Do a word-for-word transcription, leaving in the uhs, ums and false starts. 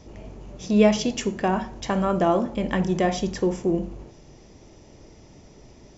Hiyashi Chuka Chana Dal and Agedashi Dofu